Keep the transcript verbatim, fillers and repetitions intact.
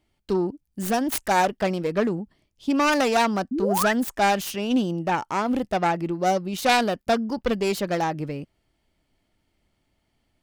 ಮತ್ತು ಝಂಸ್ಕಾರ್ ಕಣಿವೆಗಳು ಹಿಮಾಲಯ ಮತ್ತು ಝಂಸ್ಕಾರ್ ಶ್ರೇಣಿಯಿಂದ ಆವೃತವಾಗಿರುವ ವಿಶಾಲ ತಗ್ಗು ಪ್ರದೇಶಗಳಾಗಿವೆ.